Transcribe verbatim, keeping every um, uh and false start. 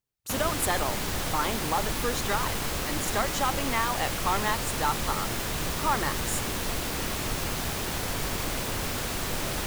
So don't settle. Find love at first drive and start shopping now at CarMax dot com. CarMax.